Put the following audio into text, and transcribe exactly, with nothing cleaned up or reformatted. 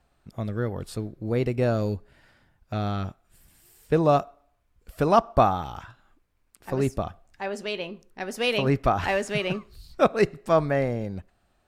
on the real word. So way to go, uh, Phila, Philippa, Philippa. I was, I was waiting. I was waiting. Philippa. I was waiting. Philippa Main.